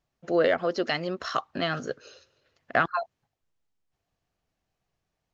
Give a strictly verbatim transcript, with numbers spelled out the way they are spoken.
部位，然后就赶紧跑那样子。然后